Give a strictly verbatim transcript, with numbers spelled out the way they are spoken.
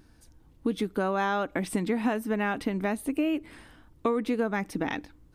Would you go out or send your husband out to investigate, or would you go back to bed?